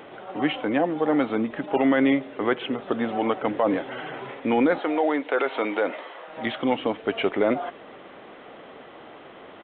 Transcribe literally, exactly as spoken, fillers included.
Вижте, няма време за никакви промени, вече сме в предизборна кампания. Но днес е много интересен ден. Искрено съм впечатлен.